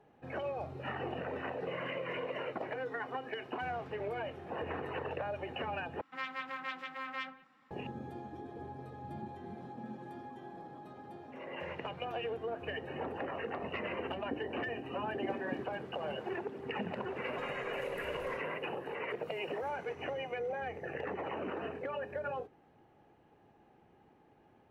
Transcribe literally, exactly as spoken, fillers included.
Cool. Over a hundred pounds in weight. Gotta be trying to. I'm not even looking. I'm like a kid hiding under his bedclothes. He's right between my legs. He's got a good old